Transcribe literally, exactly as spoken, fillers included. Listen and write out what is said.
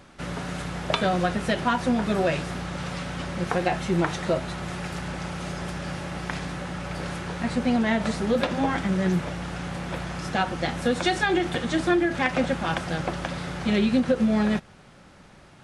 So, like I said, pasta won't go to waste if I got too much cooked. Actually, I think I'm gonna add just a little bit more and then stop at that. So it's just under just under a package of pasta. You know, you can put more in there.